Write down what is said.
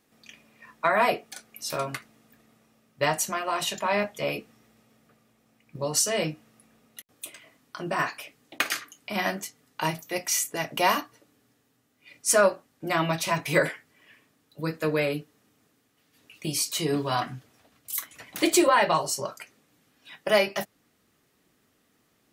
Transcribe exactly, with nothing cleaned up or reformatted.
All right, so that's my Lashify update. We'll see. I'm back, and I fixed that gap. So now I'm much happier with the way these two, um, the two eyeballs look. But I,